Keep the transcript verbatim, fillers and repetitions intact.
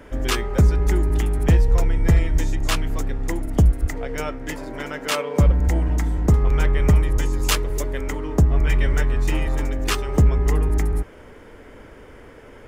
Big, that's a Tukey. Bitch call me names, bitch, she call me fucking Pookie. I got bitches, man, I got a lot of poodles. I'm macking on these bitches like a fucking noodle. I'm making mac and cheese in the kitchen with my girdle.